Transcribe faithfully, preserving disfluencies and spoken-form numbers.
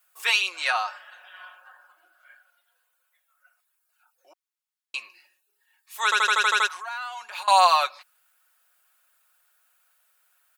Vania. Waiting for the groundhog.